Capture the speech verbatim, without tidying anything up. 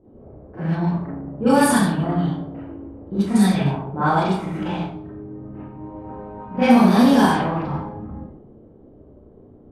この弱さのようにいつまでも回り続ける。でも何があろうと